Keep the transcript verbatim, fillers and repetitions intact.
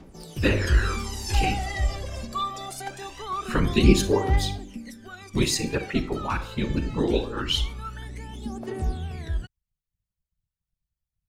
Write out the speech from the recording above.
There, King. From these words, we see that people want human rulers.